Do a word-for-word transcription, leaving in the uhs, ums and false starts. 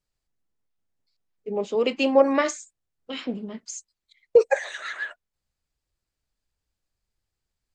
Timun suri, timun mas. Wah, gimana sih?